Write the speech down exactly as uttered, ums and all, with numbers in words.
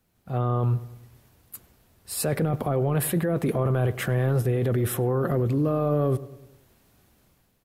Um, second up, I want to figure out the automatic trans, the A W four. I would love